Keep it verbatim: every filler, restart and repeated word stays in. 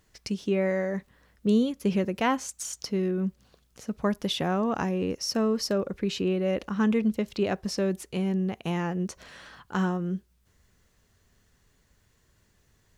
to hear me, to hear the guests, to support the show. I so, so appreciate it. one hundred fifty episodes in, and um,